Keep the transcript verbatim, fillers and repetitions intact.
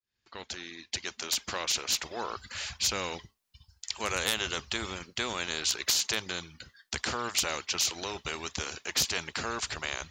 difficulty to get this process to work. So what I ended up doing doing is extending the curves out just a little bit with the extend curve command,